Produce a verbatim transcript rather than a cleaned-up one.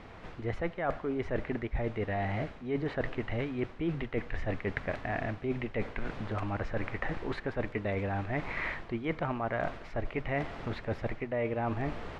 जैसा कि आपको ये सर्किट दिखाई दे रहा है, ये जो सर्किट है ये पीक डिटेक्टर सर्किट का पीक डिटेक्टर जो हमारा सर्किट है उसका सर्किट डायग्राम है। तो ये तो हमारा सर्किट है, उसका सर्किट डायग्राम है।